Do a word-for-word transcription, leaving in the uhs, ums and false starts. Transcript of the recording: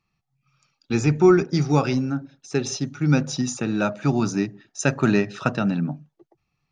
Les épaules ivoirines, celle-ci plus maties, celle-là plus rosée, s'accolaient fraternellement.